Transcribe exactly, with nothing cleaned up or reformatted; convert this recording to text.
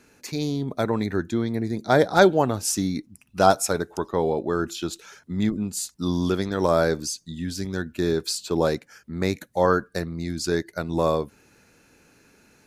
team. I don't need her doing anything. I, I want to see that side of Krakoa where it's just mutants living their lives, using their gifts to like make art and music and love.